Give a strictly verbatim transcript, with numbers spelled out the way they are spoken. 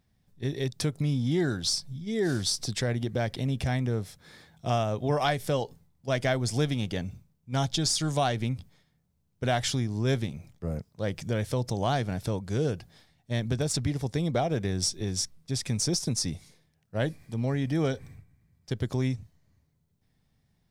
It, it took me years, years to try to get back any kind of uh, where I felt like I was living again, not just surviving, but actually living. Right. Like that I felt alive and I felt good. And, but that's the beautiful thing about it is, is just consistency, right? The more you do it, typically